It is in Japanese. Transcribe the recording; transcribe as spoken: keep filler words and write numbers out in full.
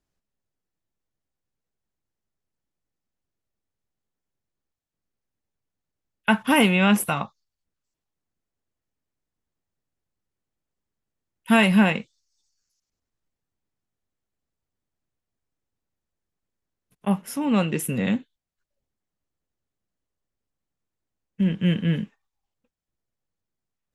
あ、はい、見ました。はい、はい。あ、そうなんですね。うんうんうん。